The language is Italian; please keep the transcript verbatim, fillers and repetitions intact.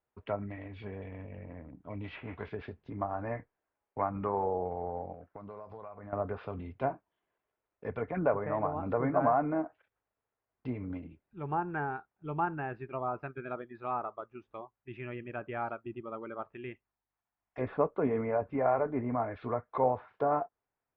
volta al mese, ogni cinque sei settimane, quando, quando lavoravo in Arabia Saudita. E perché andavo in Ok, Oman? L'Oman, Andavo in cos'è? Oman, dimmi. L'Oman, l'Oman si trova sempre nella penisola araba, giusto? Vicino agli Emirati Arabi, tipo da quelle parti lì. E sotto gli Emirati Arabi rimane sulla costa